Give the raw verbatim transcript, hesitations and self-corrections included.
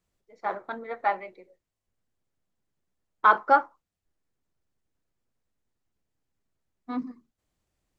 शाहरुख खान मेरा फेवरेट है। आपका? हम्म।